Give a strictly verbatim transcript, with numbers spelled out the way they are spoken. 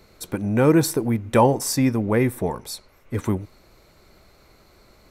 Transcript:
But notice that we don't see the waveforms. If we